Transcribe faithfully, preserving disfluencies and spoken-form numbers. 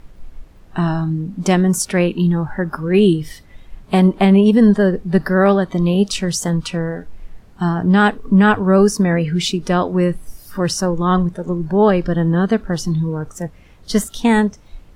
um, demonstrate, you know, her grief. And, and even the, the girl at the nature center, uh, not, not Rosemary, who she dealt with for so long with the little boy, but another person who works there, just can't